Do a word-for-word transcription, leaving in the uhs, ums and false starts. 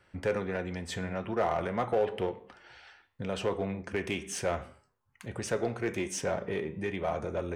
all'interno di una dimensione naturale, ma colto nella sua concretezza, e questa concretezza è derivata dalle